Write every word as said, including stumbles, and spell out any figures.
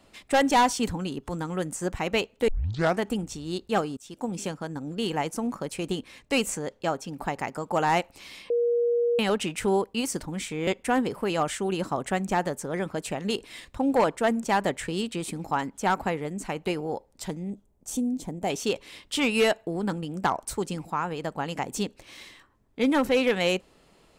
专家系统里不能论资排辈，对专家的定级要以其贡献和能力来综合确定，对此要尽快改革过来。电邮指出，与此同时，专委会要梳理好专家的责任和权利，通过专家的垂直循环，加快人才队伍陈新陈代谢，制约无能领导，促进华为的管理改进。任正非认为，